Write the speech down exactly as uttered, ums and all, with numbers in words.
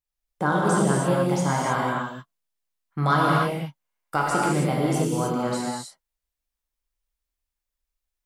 Talvisodan kenttäsairaala. Maier, kaksikymmentäviisivuotias.